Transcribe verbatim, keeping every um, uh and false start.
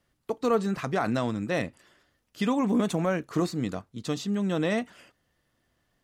똑 떨어지는 답이 안 나오는데 기록을 보면 정말 그렇습니다. 이천십육 년에